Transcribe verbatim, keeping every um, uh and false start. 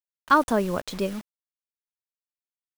I'll tell you what to do.